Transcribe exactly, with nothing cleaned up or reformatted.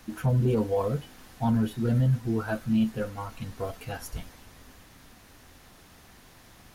The Trombley Award honors women who have made their mark in broadcasting.